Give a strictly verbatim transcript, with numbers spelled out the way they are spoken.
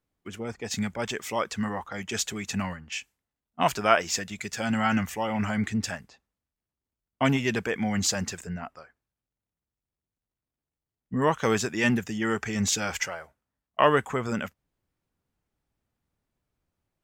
It was worth getting a budget flight to Morocco just to eat an orange. After that, he said you could turn around and fly on home content. I needed a bit more incentive than that, though. Morocco is at the end of the European Surf Trail, our equivalent of